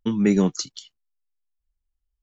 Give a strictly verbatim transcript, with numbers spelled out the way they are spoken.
mégantic